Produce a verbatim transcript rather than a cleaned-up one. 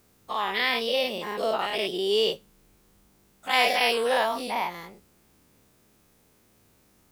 ก่อนหน้านี้เองทำตัวปกติดีใครจะไปรู้ล่ะว่าคิดแบบนั้น